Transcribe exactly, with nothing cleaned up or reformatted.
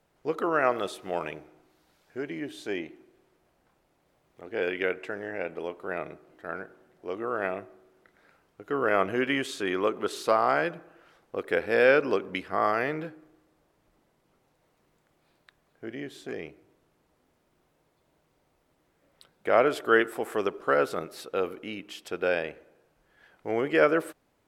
Look around this morning. Who do you see? Okay, you got to turn your head to look around. Turn it. Look around. Look around. Who do you see? Look beside. Look ahead. Look behind. Who do you see? God is grateful for the presence of each today. When we gather